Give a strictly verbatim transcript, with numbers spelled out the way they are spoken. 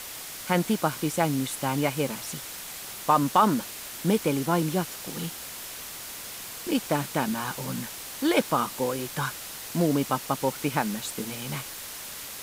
Hän tipahti sängystään ja heräsi. Pam pam, meteli vain jatkui. Mitä tämä on? Lepakoita, muumipappa pohti hämmästyneenä.